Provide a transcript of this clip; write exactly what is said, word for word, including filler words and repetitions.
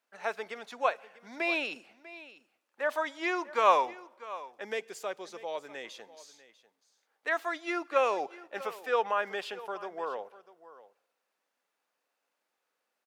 has been given to what? Me. Therefore you go and make disciples of all the nations. Therefore you go and fulfill my mission for the world.